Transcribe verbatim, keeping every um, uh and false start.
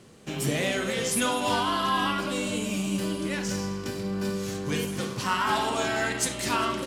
There is no army, yes, with the power to conquer.